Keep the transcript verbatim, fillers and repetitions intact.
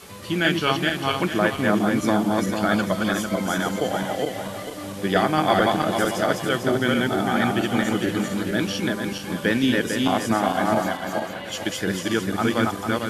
Teenager und leiten gemeinsam eine kleine Baptistengemeinde vor. Juliana arbeitet als Sozialpädagogin in einer Einrichtung für behinderte Menschen und Benny ist Partner einer spezialisierten Anwaltskanzlei